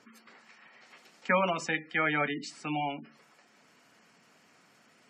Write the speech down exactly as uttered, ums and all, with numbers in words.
今日の説教より質問。